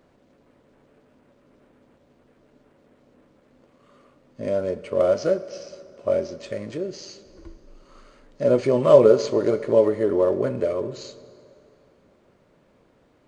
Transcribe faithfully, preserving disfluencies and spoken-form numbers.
And it draws it, applies the changes. And if you'll notice, we're going to come over here to our windows.